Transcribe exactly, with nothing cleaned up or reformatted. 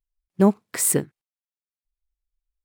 ノックス